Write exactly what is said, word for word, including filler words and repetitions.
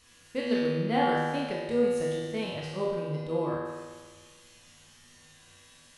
Fiddler would never think of doing such a thing as opening the door.